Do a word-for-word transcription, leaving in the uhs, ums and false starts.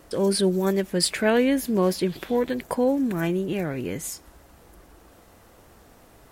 It's also one of Australia's most important coal mining areas.